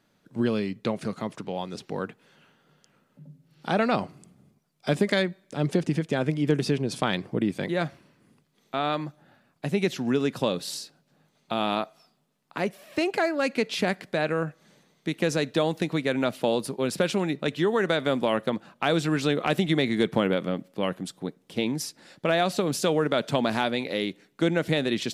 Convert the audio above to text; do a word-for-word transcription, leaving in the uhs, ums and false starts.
really don't feel comfortable on this board. I don't know. I think I, I'm fifty-fifty. I think either decision is fine. What do you think? Yeah. Um, I think it's really close. Uh, I think I like a check better because I don't think we get enough folds, especially when you, like you're worried about Van Blarcom. I was originally, I think you make a good point about Van Blarcom's kings, but I also am still worried about Toma having a good enough hand that he's just